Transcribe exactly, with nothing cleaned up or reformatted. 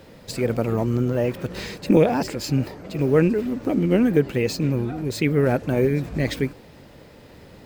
To get a bit of run in the legs, but you know, Atkinson, you know, we're in, we're in a good place, and we'll, we'll see where we're at now next week.